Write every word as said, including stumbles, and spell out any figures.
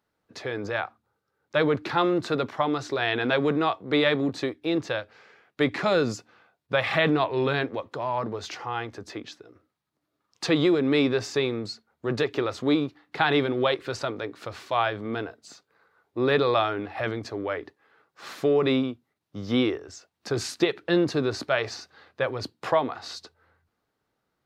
it turns out. They would come to the promised land and they would not be able to enter because they had not learnt what God was trying to teach them. To you and me, this seems ridiculous. We can't even wait for something for five minutes, let alone having to wait forty years to step into the space that was promised